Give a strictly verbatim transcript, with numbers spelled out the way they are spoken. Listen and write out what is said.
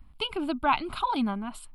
Think of the brat and calling on us.